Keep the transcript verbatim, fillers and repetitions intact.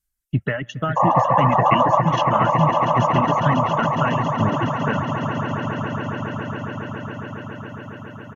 Die Bergstraße ist eine der ältesten Straßen des Hildesheim Stadtteiles Norderstedt.